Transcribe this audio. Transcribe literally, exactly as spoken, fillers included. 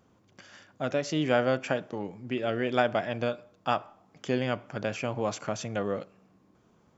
a taxi driver tried to beat a red light but ended up killing a pedestrian who was crossing the road